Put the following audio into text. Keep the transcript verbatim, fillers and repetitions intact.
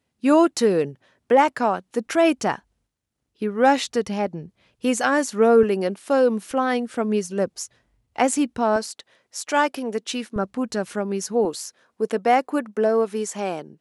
Your turn, Blackheart, the traitor!" He rushed at Hadden, his eyes rolling and foam flying from his lips. As he passed, striking the chief Maputa from his horse with a backward blow of his hand,